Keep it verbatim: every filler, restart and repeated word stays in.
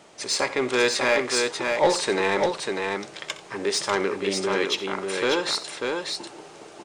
So second vertex, vertex Alt and M, Alt and M, and this time it will be merged at first, first.